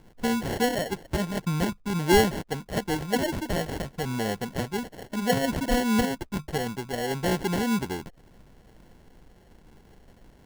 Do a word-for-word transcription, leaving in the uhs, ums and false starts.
think first, I have not been worse than others. Why should I suffer more than others? And why should I not be turned away and there's an end of it?